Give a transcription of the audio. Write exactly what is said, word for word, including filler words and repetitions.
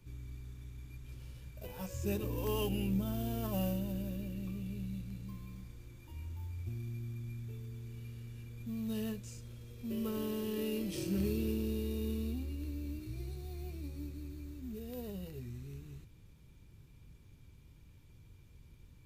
I said, oh my, that's my dream, yeah.